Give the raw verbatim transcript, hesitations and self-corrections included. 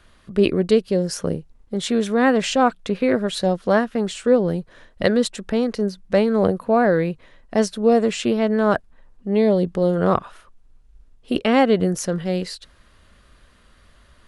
beat ridiculously, and she was rather shocked to hear herself laughing shrilly at Mister Panton's banal inquiry as to whether she had not nearly blown off. He added in some haste,